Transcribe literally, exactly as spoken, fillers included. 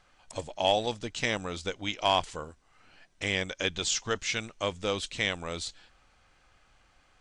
of all of the cameras that we offer and a description of those cameras.